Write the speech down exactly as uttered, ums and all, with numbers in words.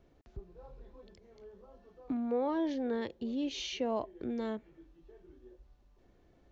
можно еще на